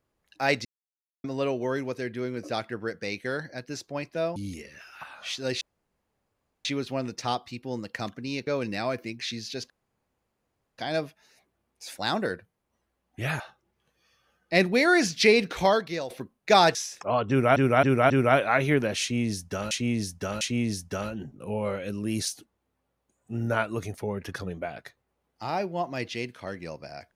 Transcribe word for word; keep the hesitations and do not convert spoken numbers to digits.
I do. I'm a little worried what they're doing with Doctor Britt Baker at this point, though. Yeah. She, like, she was one of the top people in the company ago, and now I think she's just kind of floundered. Yeah. And where is Jade Cargill, for God's? Oh, dude, I, dude, I, dude, I, dude, I, I hear that she's done. She's done. She's done, or at least not looking forward to coming back. I want my Jade Cargill back.